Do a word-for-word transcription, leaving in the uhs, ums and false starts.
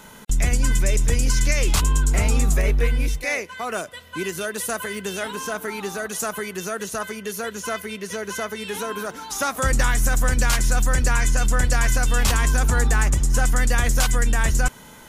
And you vape and you skate. And you vape and you skate. Hold up. You deserve to suffer. You deserve to suffer. You deserve to suffer. You deserve to suffer. You deserve to suffer. You deserve to suffer. You deserve to suffer. Suffer and die. Suffer and die. Suffer and die. Suffer and die. Suffer and die. Suffer and die. Suffer and die. Suffer and die. Suffer and die.